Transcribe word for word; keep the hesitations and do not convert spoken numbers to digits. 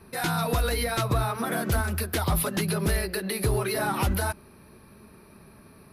يا ولا يابا مردان كعفة ديجا ميجا ديجا وريا عدا